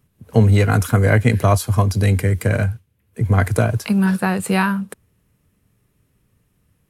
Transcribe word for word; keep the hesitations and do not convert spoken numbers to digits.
om hier aan te gaan werken in plaats van gewoon te denken, ik, uh, ik maak het uit. Ik maak het uit, ja.